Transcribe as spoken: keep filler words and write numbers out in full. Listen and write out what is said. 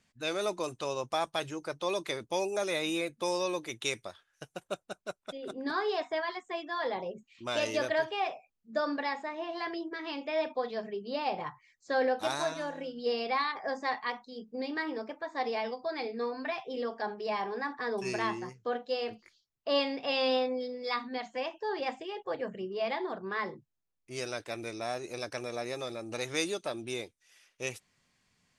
Démelo con todo, papa, yuca, todo lo que, póngale ahí eh, todo lo que quepa. Sí, no, y ese vale seis dólares. Que yo creo Imagínate. que Don Brazas es la misma gente de Pollo Riviera, solo que Pollo Ah, Riviera, o sea, aquí me imagino que pasaría algo con el nombre y lo cambiaron a, a Don Brazas, sí. porque en, en Las Mercedes todavía sigue el Pollo Riviera normal. Y en la Candelaria, en la Candelaria no, en la Andrés Bello también.